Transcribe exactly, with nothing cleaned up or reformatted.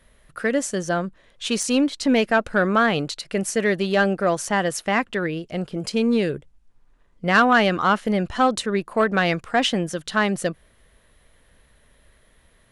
criticism, she seemed to make up her mind to consider the young girl satisfactory and continued, "Now I am often impelled to record my impressions of times of